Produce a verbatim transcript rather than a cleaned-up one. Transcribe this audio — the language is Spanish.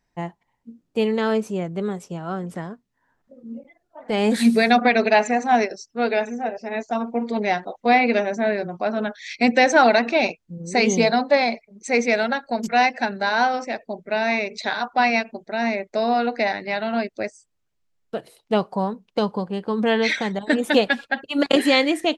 Tiene una obesidad demasiado avanzada. Ay, Entonces, bueno, pero gracias a Dios, pero gracias a Dios en esta oportunidad no fue, gracias a Dios no pasó nada. Entonces, ¿ahora qué? Se sí, hicieron de, se hicieron a compra de candados y a compra de chapa y a compra de todo lo que dañaron hoy, pues. pues tocó, tocó que comprar los candados. Y es que, y me decían, es que